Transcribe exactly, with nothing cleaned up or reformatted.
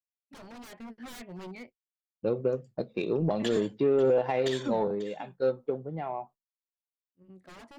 Kiểu ngôi nhà thứ hai của mình ấy. Đúng đúng, kiểu mọi người chưa hay ngồi ăn cơm chung với nhau không? Ừm, có chứ,